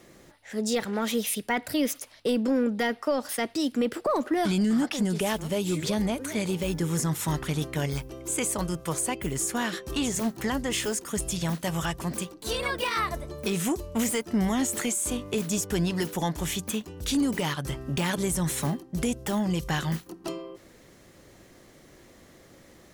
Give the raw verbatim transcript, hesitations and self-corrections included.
Je veux dire, manger, c'est pas triste. Et bon, d'accord, ça pique, mais pourquoi on pleure ? Les nounous qui nous gardent veillent au bien-être et à l'éveil de vos enfants après l'école. C'est sans doute pour ça que le soir, ils ont plein de choses croustillantes à vous raconter. Qui nous garde ? Et vous, vous êtes moins stressés et disponibles pour en profiter. Qui nous garde ? Garde les enfants, détend les parents.